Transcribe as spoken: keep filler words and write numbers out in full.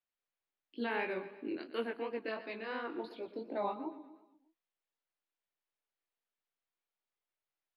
Claro, no, o sea, como que te da pena mostrar tu trabajo.